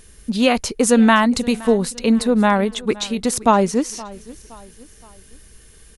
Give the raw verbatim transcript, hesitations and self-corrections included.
Yet is a man to be forced into a marriage which he despises?